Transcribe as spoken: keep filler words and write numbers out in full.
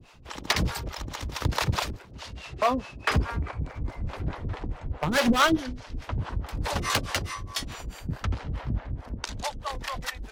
Oh. Behind, behind you.